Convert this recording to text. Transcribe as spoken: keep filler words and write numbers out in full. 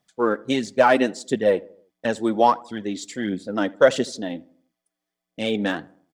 for his guidance today as we walk through these truths. In thy precious name, amen.